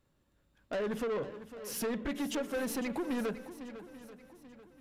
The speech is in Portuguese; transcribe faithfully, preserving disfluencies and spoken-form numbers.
Aí ele falou, sempre que te oferecerem comida.